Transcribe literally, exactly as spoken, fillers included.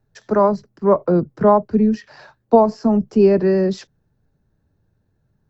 prós- pró- eh, próprios possam ter eh,